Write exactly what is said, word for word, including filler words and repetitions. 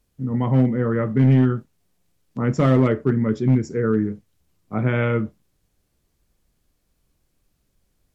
you know, my home area. I've been here my entire life pretty much in this area. I have